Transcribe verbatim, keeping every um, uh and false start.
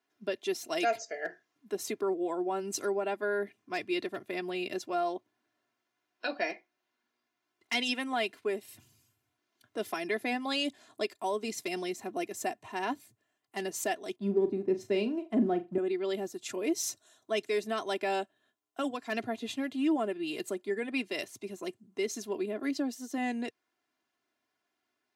but just like that's fair. The Super War ones or whatever might be a different family as well. Okay. And even like with the Finder family, like all of these families have like a set path and a set like you will do this thing, and like nobody really has a choice. Like there's not like a oh, what kind of practitioner do you want to be? It's like, you're going to be this because, like, this is what we have resources in.